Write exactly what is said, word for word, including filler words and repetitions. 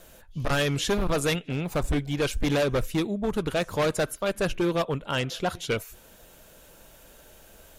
Beim Schiffe versenken verfügt jeder Spieler über vier U-Boote, drei Kreuzer, zwei Zerstörer und ein Schlachtschiff.